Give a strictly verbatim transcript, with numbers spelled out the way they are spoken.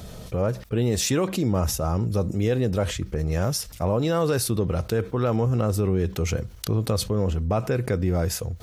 priniesť širokým masám za mierne drahší peniaz, ale oni naozaj sú dobrá. To je podľa môjho názoru je to, že to som tam spomenul, že baterka deviceov.